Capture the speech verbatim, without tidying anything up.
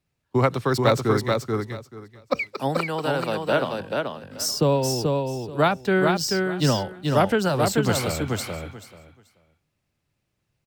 Who had the first basket of the game? I only know that if I bet on, bet on it. So, so Raptors, Raptors, you know, you know, Raptors have Raptors a superstar. Have a superstar.